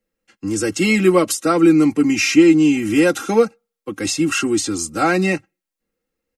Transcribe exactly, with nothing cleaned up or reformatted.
незатейливо обставленном помещении ветхого, покосившегося здания,